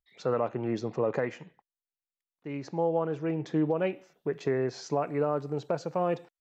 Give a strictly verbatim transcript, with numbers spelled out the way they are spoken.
so that I can use them for location. The small one is reading to one eighth, which is slightly larger than specified,